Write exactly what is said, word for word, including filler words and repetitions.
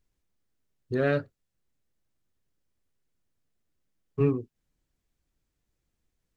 يا. مم.